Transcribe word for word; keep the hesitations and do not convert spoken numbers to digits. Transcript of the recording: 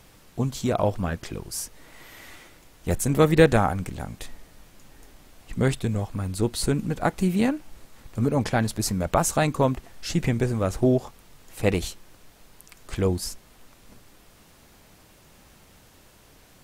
Und hier auch mal Close. Jetzt sind wir wieder da angelangt. Ich möchte noch meinen Subsynth mit aktivieren, damit noch ein kleines bisschen mehr Bass reinkommt. Schieb hier ein bisschen was hoch. Fertig. Close.